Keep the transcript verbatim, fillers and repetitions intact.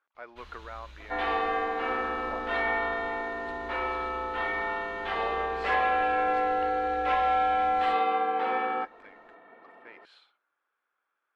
I look around the